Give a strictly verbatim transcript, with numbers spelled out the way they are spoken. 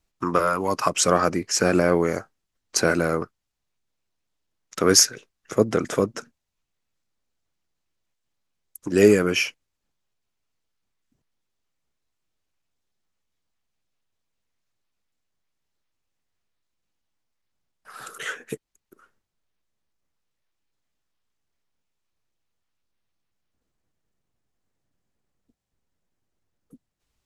بقى واضحة بصراحة، دي سهلة أوي يعني. سهلة أوي. طب اسأل. اتفضل اتفضل. ليه يا باشا؟